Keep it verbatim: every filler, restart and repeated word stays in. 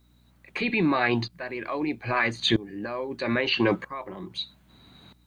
Keep in mind that it only applies to low-dimensional problems.